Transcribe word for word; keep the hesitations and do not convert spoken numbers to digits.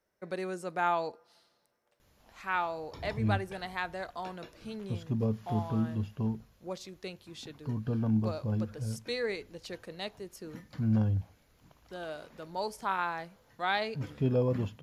but it was about how everybody's gonna have their own opinion उसके बाद total on दोस्तों what you think you should do. total number But five but the है spirit that you're connected to, nine. the the Most High, right? उसके अलावा दोस्तों